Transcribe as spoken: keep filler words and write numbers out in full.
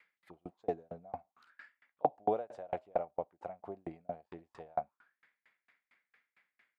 può succedere, no? Oppure c'era chi era un po' più tranquillino e si diceva